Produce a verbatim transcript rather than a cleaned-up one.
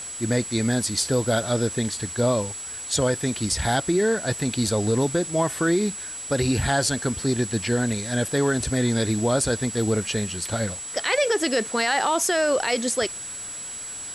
you make the amends, he's still got other things to go. So I think he's happier. I think he's a little bit more free, but he hasn't completed the journey. And if they were intimating that he was, I think they would have changed his title. I think that's a good point. I also, I just like...